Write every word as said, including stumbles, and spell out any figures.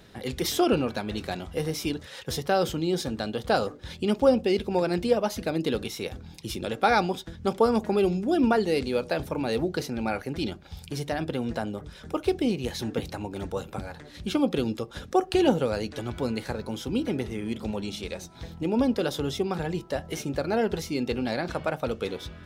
el tesoro norteamericano, es decir, los Estados Unidos en tanto estado, y nos pueden pedir como garantía básicamente lo que sea, y si no les pagamos, nos podemos comer un buen balde de libertad en forma de buques en el mar argentino. Y se estarán preguntando, ¿por qué pedirías un préstamo que no podés pagar? Y yo me pregunto, ¿por qué los drogadictos no pueden dejar de consumir en vez de vivir como lincheras? De momento la solución más realista es internar al presidente en una granja para faloperos.